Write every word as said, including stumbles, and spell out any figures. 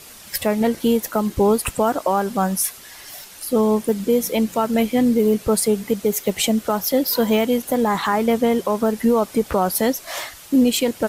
external key is composed for all ones. So with this information we will proceed the description process. So here is the high level overview of the process. Initial